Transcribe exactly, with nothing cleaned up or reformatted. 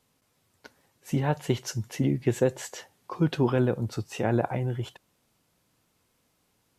Sie hat sich zum Ziel gesetzt, kulturelle und soziale Einrichtungen